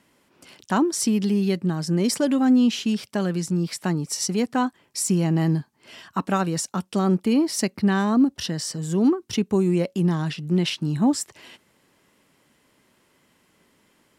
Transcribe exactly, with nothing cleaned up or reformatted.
Tam sídlí jedna z nejsledovanějších televizních stanic světa, C N N. A právě z Atlanty se k nám přes Zoom připojuje i náš dnešní host,